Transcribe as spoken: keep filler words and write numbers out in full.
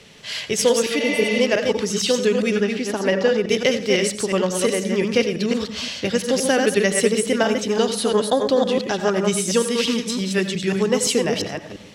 Et son refus d'examiner la proposition de Louis Dreyfus Armateur et des F D S pour relancer la ligne Calais-Douvres, les responsables de la C L C Maritime Nord seront entendus avant la décision définitive du Bureau national.